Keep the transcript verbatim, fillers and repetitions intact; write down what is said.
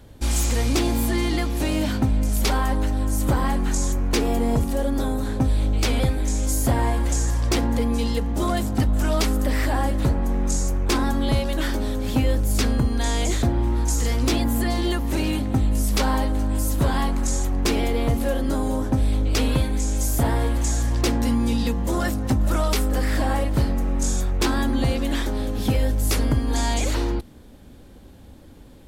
Страницы любви, свайп, свайп, переверну инсайд. Это не любовь, ты просто хайп. I'm leaving you tonight. Страницы любви, свайп, свайп, переверну инсайд. Это не любовь, ты просто хайп. I'm leaving you tonight.